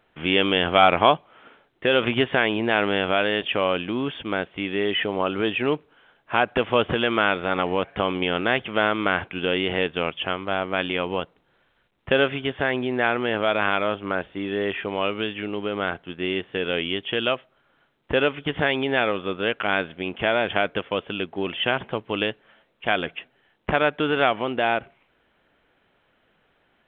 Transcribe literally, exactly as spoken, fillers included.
وی محورها. ترافیک سنگین در محور چالوس مسیر شمال به جنوب، حد فاصله مرزن‌آباد تا میانک و محدودهای هزارچند و ولی‌آباد. ترافیک سنگین در محور هراز مسیر شمال به جنوب محدوده سرایی چلاف. ترافیک سنگین در آزادراه قزوین کرج حد فاصله گلشهر تا پل کلک. تردد روان در